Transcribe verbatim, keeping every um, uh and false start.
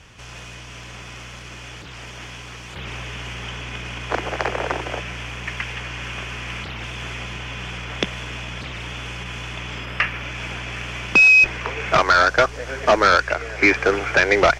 America, America, Houston, standing by.